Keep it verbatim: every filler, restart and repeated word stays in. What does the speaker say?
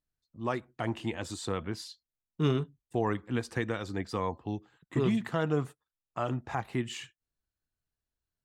like banking as a service, mm. for let's take that as an example. Could mm. you kind of unpackage